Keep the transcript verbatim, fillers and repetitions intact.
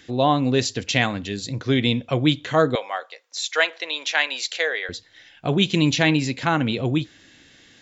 a long list of challenges, including a weak cargo market, strengthening Chinese carriers, a weakening Chinese economy, a weak